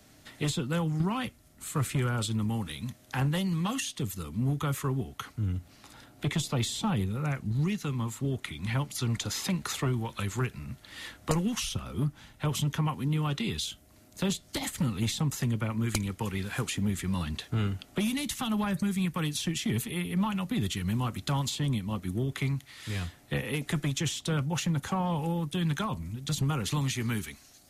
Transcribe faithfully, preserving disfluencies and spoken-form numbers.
Yes, yeah, so they'll write for a few hours in the morning, and then most of them will go for a walk. Mm. Because they say that that rhythm of walking helps them to think through what they've written, but also helps them come up with new ideas. There's definitely something about moving your body that helps you move your mind. Mm. But you need to find a way of moving your body that suits you. If it, it might not be the gym. It might be dancing. It might be walking. Yeah. It, it could be just uh, washing the car or doing the garden. It doesn't matter as long as you're moving.